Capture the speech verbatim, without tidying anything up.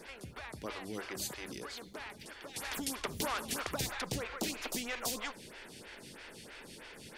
but the work is tedious. To the front, back to break beats, being all you.